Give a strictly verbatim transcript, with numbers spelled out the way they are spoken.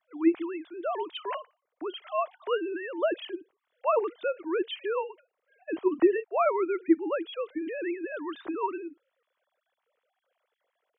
WikiLeaks and Donald Trump was Fox Clinton in the election. Why was Seth Rich killed? And who did it? Why were there people like Chelsea Manning and Edward Snowden?